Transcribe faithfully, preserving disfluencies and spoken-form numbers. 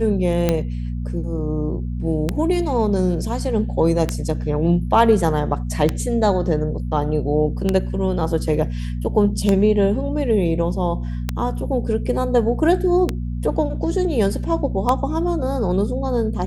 있는 게 그 뭐 홀인원은 사실은 거의 다 진짜 그냥 운빨이잖아요. 막 잘 친다고 되는 것도 아니고. 근데 그러고 나서 제가 조금 재미를 흥미를 잃어서 아 조금 그렇긴 한데 뭐 그래도 조금 꾸준히 연습하고 뭐 하고 하면은 어느 순간은 다시